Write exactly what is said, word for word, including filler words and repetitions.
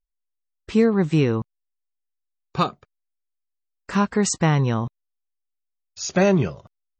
Peer review. Pup. Cocker Spaniel. Spaniel.